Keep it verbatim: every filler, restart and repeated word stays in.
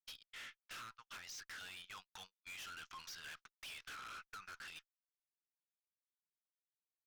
题，它都还是可以用公务预算的方式来补贴它，让它可以